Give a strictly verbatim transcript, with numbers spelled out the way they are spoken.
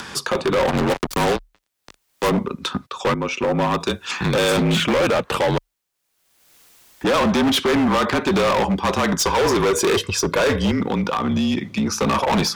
Das Katja da auch eine Woche zu Hause Träumer, Schlaumer hatte. Ähm, Schleudertrauma. Ja, und dementsprechend war Katja da auch ein paar Tage zu Hause, weil es ihr echt nicht so geil ging und Amelie ging es danach auch nicht so